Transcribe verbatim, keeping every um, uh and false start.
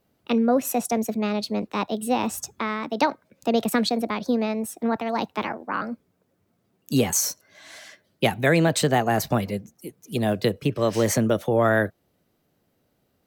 And most systems of management that exist, uh, they don't. They make assumptions about humans and what they're like that are wrong. Yes. Yeah, very much to that last point. It, it, you know, to people have listened before,